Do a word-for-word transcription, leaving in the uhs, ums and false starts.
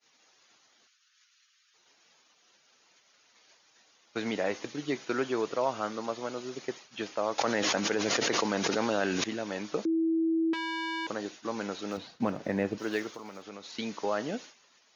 Pues mira, este proyecto lo llevo trabajando más o menos desde que yo estaba con esta empresa que te comento que me da el filamento. Con ellos por lo menos unos, bueno, en ese proyecto por lo menos unos cinco años.